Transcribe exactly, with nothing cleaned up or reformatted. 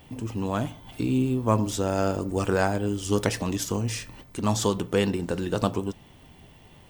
Não é? E vamos aguardar as outras condições que não só dependem da delegação provincial.